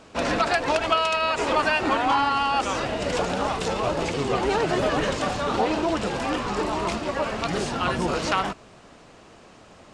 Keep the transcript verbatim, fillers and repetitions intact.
すいません、通ります。すいません、通ります。あれです。